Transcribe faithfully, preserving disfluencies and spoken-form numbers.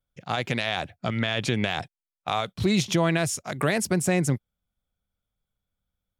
I can add. Imagine that. Uh, please join us. Uh, Grant's been saying some